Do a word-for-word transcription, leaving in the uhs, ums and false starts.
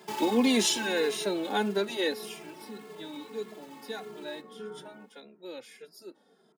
独立式圣安德烈十字有一个拱架来支撑整个十字，